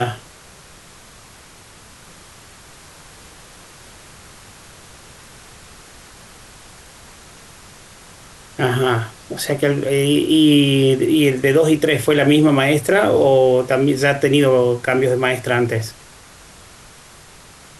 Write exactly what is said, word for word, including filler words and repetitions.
Ajá. O sea que el, eh, y, y el de dos y tres fue la misma maestra o también ya ha tenido cambios de maestra antes.